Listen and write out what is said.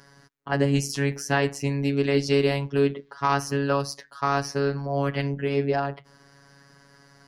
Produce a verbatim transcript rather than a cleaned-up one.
Other historic sites in the village area include Castle Lost, Castle Moat and Graveyard.